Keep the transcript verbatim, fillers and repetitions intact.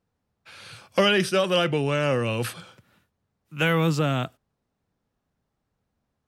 Or at least not that I'm aware of. There was a